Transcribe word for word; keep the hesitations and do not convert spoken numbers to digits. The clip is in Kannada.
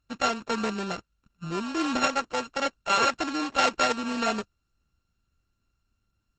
ಅಂತ ಅನ್ಕೊಂಡೇನಲ್ಲ. ಮುಂದಿನ ಭಾಗಕ್ಕೋಸ್ಕರ ಕಾತರದಿಂದ ಕಾಯ್ತಾ ಇದ್ದೀನಿ ನಾನು.